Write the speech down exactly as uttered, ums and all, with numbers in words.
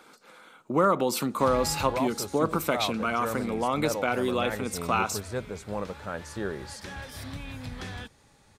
Wearables from Coros help you explore perfection by offering the longest battery life in its class. Present this one-of-a-kind series.